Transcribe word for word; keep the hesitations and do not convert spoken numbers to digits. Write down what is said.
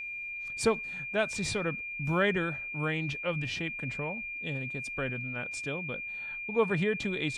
So that's the sort of brighter range of the shape control, and it gets brighter than that still, but we'll go over here to a